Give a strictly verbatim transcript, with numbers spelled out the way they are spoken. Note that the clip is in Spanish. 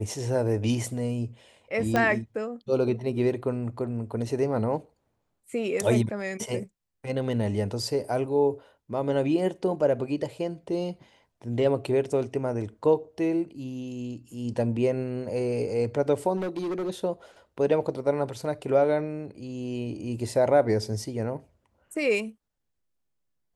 princesa de Disney y, y Exacto. todo lo que tiene que ver con, con, con ese tema, ¿no? Sí, Oye, me parece exactamente. fenomenal. Ya, entonces algo más o menos abierto para poquita gente. Tendríamos que ver todo el tema del cóctel y, y también eh, el plato de fondo, que yo creo que eso podríamos contratar a unas personas que lo hagan y, y que sea rápido, sencillo, ¿no? Sí,